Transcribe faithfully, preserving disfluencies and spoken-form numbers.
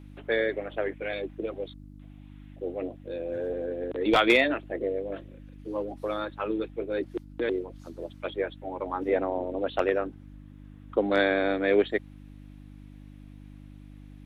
con esa victoria en el Tour, pues, pues bueno, eh, iba bien hasta que, bueno, tuve algún problema de salud después de la victoria y bueno, tanto las clásicas como Romandía no, no me salieron como me, me hubiese.